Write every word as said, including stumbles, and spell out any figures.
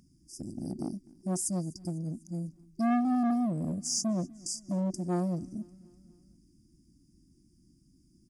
said Eddie, he said gallantly. Only an arrow shoots into the air.